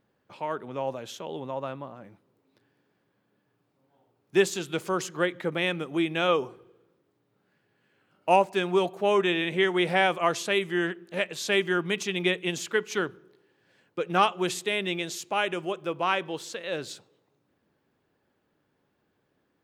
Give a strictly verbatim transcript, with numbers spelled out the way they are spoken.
heart and with all thy soul and with all thy mind. This is the first great commandment we know. Often we'll quote it, and here we have our Savior, Savior mentioning it in Scripture. But notwithstanding, in spite of what the Bible says,